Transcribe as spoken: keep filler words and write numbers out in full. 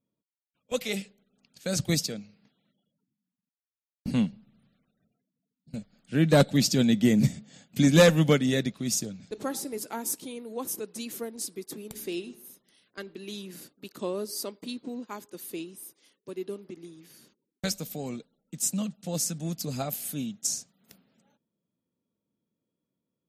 Okay, first question. Hmm. Read that question again. Please let everybody hear the question. The person is asking, what's the difference between faith and belief? Because some people have the faith, but they don't believe. First of all, it's not possible to have faith